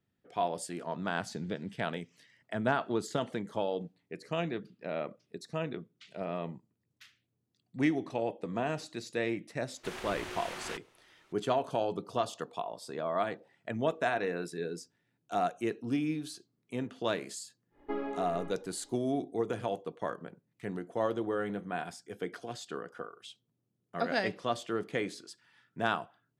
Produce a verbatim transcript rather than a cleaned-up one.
policy en masse in Vinton County, and that was something called, it's kind of, uh, it's kind of, um, we will call it the mass to stay, test to play policy, which I'll call the cluster policy, all right? And what that is, is uh, it leaves in place uh, that the school or the health department can require the wearing of masks if a cluster occurs, all right? Okay. A cluster of cases. Now,